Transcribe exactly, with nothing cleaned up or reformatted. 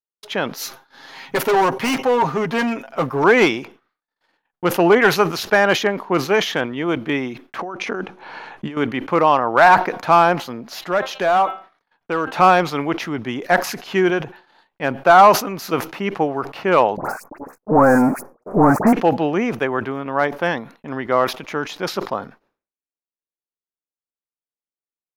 Christians. If there were people who didn't agree with the leaders of the Spanish Inquisition, you would be tortured. You would be put on a rack at times and stretched out. There were times in which you would be executed, and thousands of people were killed when, when people believed they were doing the right thing in regards to church discipline.